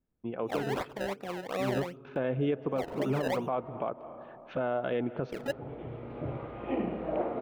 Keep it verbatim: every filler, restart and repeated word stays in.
او تقدر، فهي بتبقى كلها جنب بعض بعض، فيعني كسر